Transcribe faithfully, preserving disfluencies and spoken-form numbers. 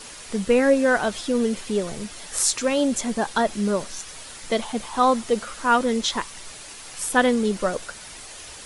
the barrier of human feeling, strained to the utmost, that had held the crowd in check, suddenly broke.